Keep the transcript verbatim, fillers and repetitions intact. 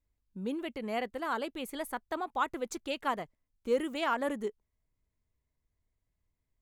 மின்வெட்டு நேரத்துல அலைபேசில சத்தமா பாட்டு வச்சு கேக்காத, தெருவே அலறுது.